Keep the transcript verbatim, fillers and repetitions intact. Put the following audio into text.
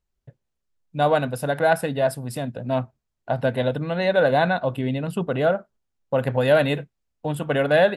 No, bueno, empezó la clase y ya es suficiente. No. Hasta que el otro no le diera la gana o que viniera un superior, porque podía venir un superior de él